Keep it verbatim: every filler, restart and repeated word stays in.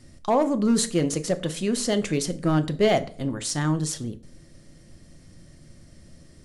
All the Blueskins except a few sentries had gone to bed and were sound asleep.